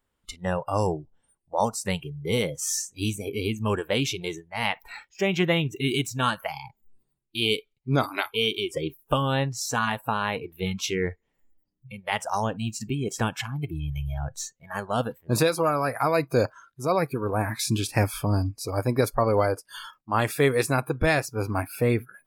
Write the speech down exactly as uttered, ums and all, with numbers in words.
to know, oh, Walt's thinking this. He's his motivation isn't that. Stranger Things, it, it's not that. It no no. It is a fun sci-fi adventure, and that's all it needs to be. It's not trying to be anything else, and I love it. And so that's what I like. I like to because I like to relax and just have fun. So I think that's probably why it's my favorite. It's not the best, but it's my favorite.